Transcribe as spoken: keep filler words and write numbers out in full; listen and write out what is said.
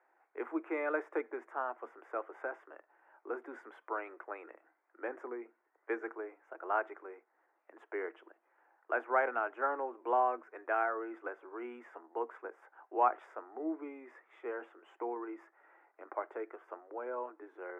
If we can, let's take this time for some self-assessment. Let's do some spring cleaning. Mentally, physically, psychologically, and spiritually. Let's write in our journals, blogs, and diaries. Let's read some books. Let's watch some movies, share some stories, and partake of some well-deserved